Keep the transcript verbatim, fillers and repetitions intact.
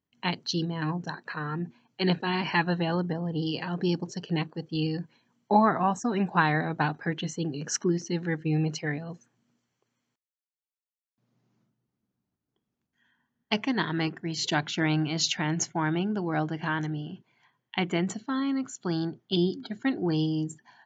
at gmail dot com. And if I have availability, I'll be able to connect with you or also inquire about purchasing exclusive review materials. Economic restructuring is transforming the world economy. Identify and explain eight different ways